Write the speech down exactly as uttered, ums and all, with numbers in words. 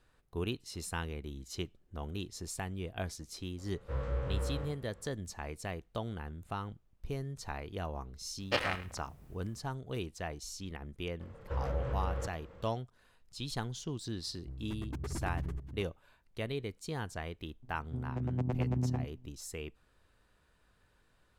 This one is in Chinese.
古历是三月二十七，农历是三月二十七日。你今天的正财在东南方，偏财要往西方找。文昌位在西南边，桃花在东。吉祥数字是一、三、六。今日的正财在东南，偏财在西。